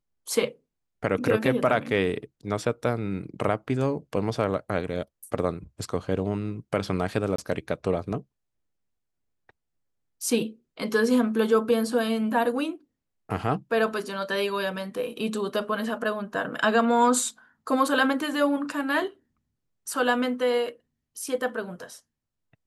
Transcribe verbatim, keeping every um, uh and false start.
Sí, Pero creo creo que que yo para también. que no sea tan rápido, podemos agre- agregar, perdón, escoger un personaje de las caricaturas, ¿no? Sí, entonces, ejemplo, yo pienso en Darwin, Ajá. pero pues yo no te digo, obviamente, y tú te pones a preguntarme. Hagamos, como solamente es de un canal, solamente siete preguntas.